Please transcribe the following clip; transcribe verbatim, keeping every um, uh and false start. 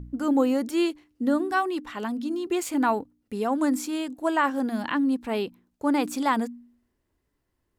गोमोयो दि नों गावनि फालांगिनि बेसेनाव बेयाव मोनसे गला होनो आंनिफ्राय गनायथि लानो।